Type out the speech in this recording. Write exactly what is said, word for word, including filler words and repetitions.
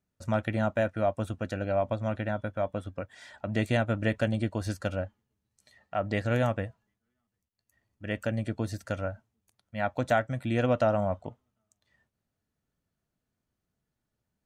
Market यहाँ पे फिर वापस ऊपर चला गया, वापस मार्केट यहाँ पे फिर वापस ऊपर। अब देखिए यहाँ पे ब्रेक करने की कोशिश कर रहा है, आप देख रहे हो यहाँ पे ब्रेक करने की कोशिश कर रहा है। मैं आपको चार्ट में क्लियर बता रहा हूँ आपको।